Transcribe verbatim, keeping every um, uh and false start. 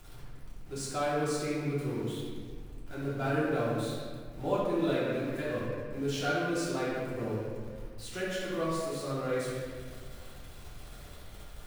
The sky was stained with rose, and the barren downs, more thin-like than ever in the shadowless light of dawn, stretched across the sunrise